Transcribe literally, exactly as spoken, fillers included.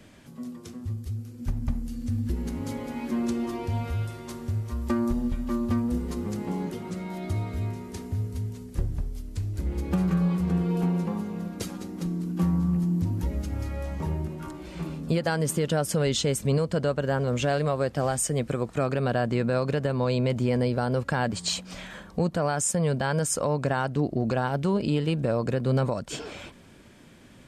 jedanaest je časova i šest minuta. Dobar dan vam želim. Ovo je talasanje prvog programa Radio Beograda. Moje ime je Dijana Ivanov-Kadić. U talasanju danas o gradu u gradu ili Beogradu na vodi.